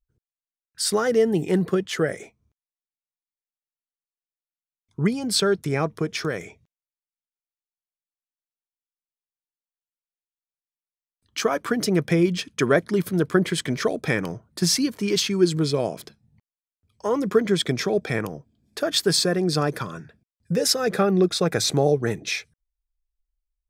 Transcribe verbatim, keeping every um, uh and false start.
Slide in the input tray. Reinsert the output tray. Try printing a page directly from the printer's control panel to see if the issue is resolved. On the printer's control panel, touch the settings icon. This icon looks like a small wrench.